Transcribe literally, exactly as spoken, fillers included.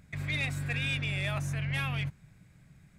I finestrini, osserviamo i